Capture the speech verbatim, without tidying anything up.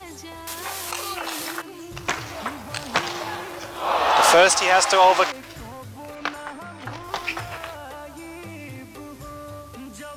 First he has to over